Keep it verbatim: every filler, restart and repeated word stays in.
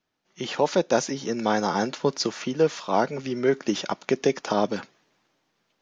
Ich hoffe, dass ich in meiner Antwort so viele Fragen wie möglich abgedeckt habe.